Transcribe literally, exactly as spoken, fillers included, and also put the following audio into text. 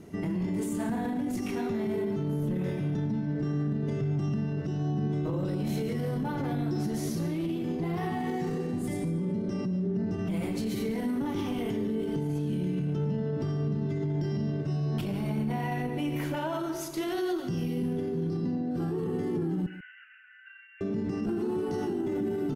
and the sun is coming through. Oh, you fill my lungs with sweetness, and you fill my head with you. Can I be close to you? Ooh. Ooh.